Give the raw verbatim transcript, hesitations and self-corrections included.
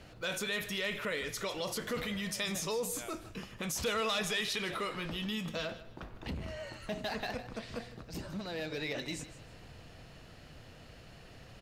That's an F D A crate. It's got lots of cooking utensils and sterilization equipment. You need that. I don't know if I'm gonna get a decent...